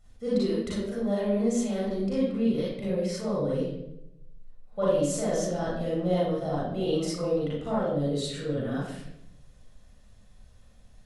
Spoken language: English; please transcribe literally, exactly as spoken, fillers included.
The Duke took the letter in his hand and did read it very slowly. What he says about young men without means going into Parliament is true enough.